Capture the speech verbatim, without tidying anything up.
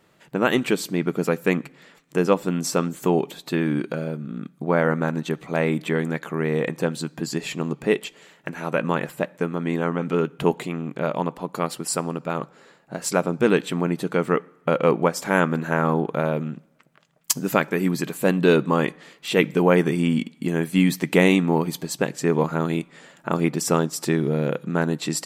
Now that interests me because I think there's often some thought to um, where a manager played during their career in terms of position on the pitch and how that might affect them. I mean, I remember talking uh, on a podcast with someone about uh, Slaven Bilic and when he took over at, at West Ham and how um, the fact that he was a defender might shape the way that he, you know, views the game or his perspective or how he how he decides to uh, manage his